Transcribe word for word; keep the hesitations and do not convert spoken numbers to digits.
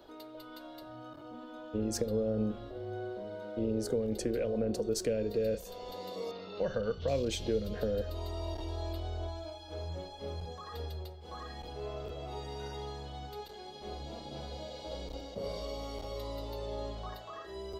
He's gonna run. He's going to elemental this guy to death. Or her. Probably should do it on her.